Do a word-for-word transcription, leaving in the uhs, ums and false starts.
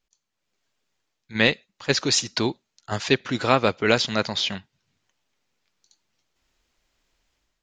Mais, presque aussitôt, un fait plus grave appela son attention.